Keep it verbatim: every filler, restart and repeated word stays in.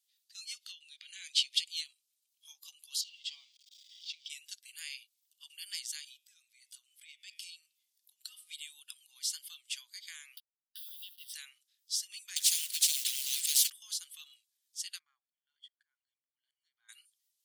thường yêu cầu người bán hàng chịu trách nhiệm. Họ không có sự lựa chọn. Chứng kiến thực tế này, ông đã nảy ra ý tưởng về hệ thống free packing, cung cấp video đóng gói sản phẩm cho khách hàng. Với niềm tin rằng sự minh bạch trong quá trình đóng gói và xuất kho sản phẩm sẽ đảm bảo quyền lợi cho cả người mua lẫn người bán.